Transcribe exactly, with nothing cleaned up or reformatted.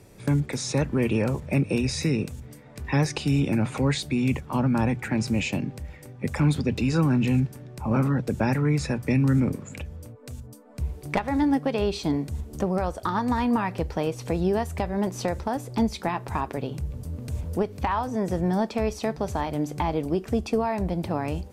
F M cassette radio, and A C. Has key and a four-speed automatic transmission. It comes with a diesel engine, however, the batteries have been removed. Government Liquidation, the world's online marketplace for U S government surplus and scrap property. With thousands of military surplus items added weekly to our inventory,